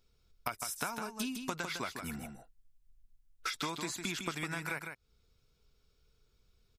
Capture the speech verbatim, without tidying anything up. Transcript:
отстала и подошла к нему. «Что ты спишь под виноградом?»